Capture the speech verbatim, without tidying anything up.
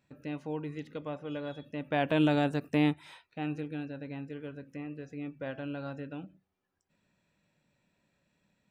सकते हैं, four digit का पासवर्ड लगा सकते हैं, पैटर्न लगा सकते हैं, कैंसिल करना चाहते हैं कैंसिल कर सकते हैं। जैसे कि मैं पैटर्न लगा देता हूँ,